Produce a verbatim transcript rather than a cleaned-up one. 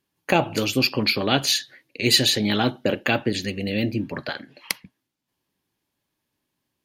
Cap dels dos consolats és assenyalat per cap esdeveniment important.